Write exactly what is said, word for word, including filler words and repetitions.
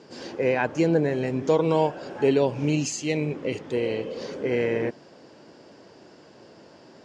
eh, atienden en el entorno de los mil cien este, eh,